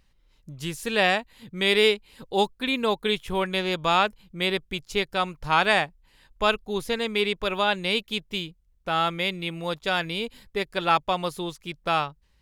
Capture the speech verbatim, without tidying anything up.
जिसलै मेरे ओह्कड़ी नौकरी छोड़ने दे बाद मेरे पिच्छे कम्म थाह्‌रै पर कुसै ने मेरी परवाह् नेईं कीती तां में निम्मो-झानी ते कलापा मसूस कीता।